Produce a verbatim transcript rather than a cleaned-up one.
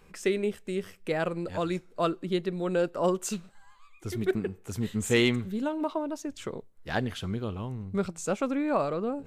sehe ich dich gern ja. alle, all, jeden Monat als... Das mit dem, das mit dem Fame. Wie lange machen wir das jetzt schon? Ja, eigentlich schon mega lang. Wir machen das auch schon drei Jahre, oder?